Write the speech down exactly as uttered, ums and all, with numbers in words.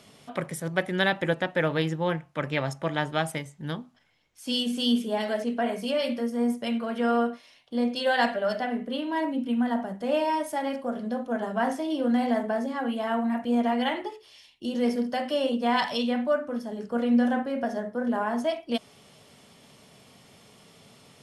porque estás batiendo la pelota, pero béisbol, porque vas por las bases, ¿no? Sí, sí, sí, algo así parecido. Entonces vengo yo, le tiro la pelota a mi prima, mi prima la patea, sale corriendo por la base y una de las bases había una piedra grande y resulta que ella, ella por, por salir corriendo rápido y pasar por la base,